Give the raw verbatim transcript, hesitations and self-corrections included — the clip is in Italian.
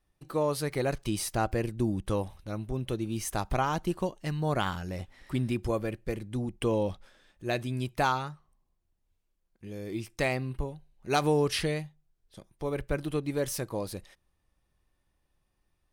cose che l'artista ha perduto da un punto di vista pratico e morale. Quindi può aver perduto la dignità, il tempo, la voce, insomma, può aver perduto diverse cose.